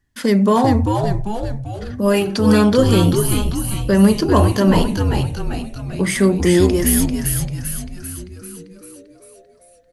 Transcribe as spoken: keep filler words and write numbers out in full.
Foi bom? Foi bom, foi bom, foi bom. Foi Foi Tornando Tornando Reis. Reis. Foi muito Foi bom muito bom também. também, também, O também. show O show dele, assim. dele, assim.